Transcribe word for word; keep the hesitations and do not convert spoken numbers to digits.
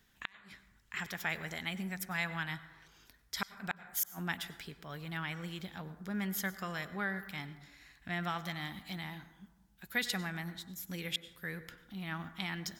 I have to fight with it. And I think that's why I want to talk about it so much with people. You know, I lead a women's circle at work, and I'm involved in a in a, a Christian women's leadership group, you know, and